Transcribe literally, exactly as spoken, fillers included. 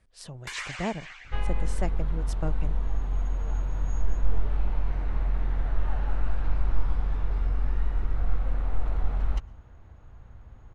"So much the better," said the second who had spoken.